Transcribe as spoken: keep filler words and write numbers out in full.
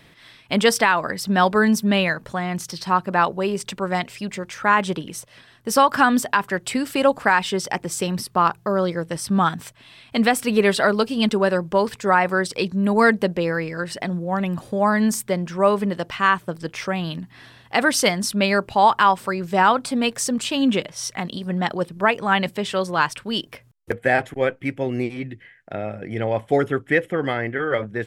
In just hours, Melbourne's mayor plans to talk about ways to prevent future tragedies. This all comes after two fatal crashes at the same spot earlier this month. Investigators are looking into whether both drivers ignored the barriers and warning horns, then drove into the path of the train. Ever since, Mayor Paul Alfrey vowed to make some changes and even met with Brightline officials last week. If that's what people need, uh, you know, a fourth or fifth reminder of this